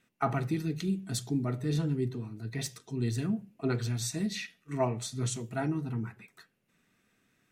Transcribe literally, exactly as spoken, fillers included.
A partir d'aquí es converteix en habitual d'aquest coliseu on exerceix rols de soprano dramàtic.